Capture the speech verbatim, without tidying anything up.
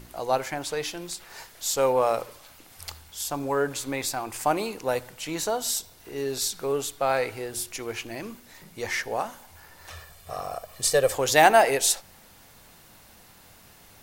a lot of translations. So uh, some words may sound funny, like Jesus is goes by his Jewish name, Yeshua. Uh, instead of Hosanna, it's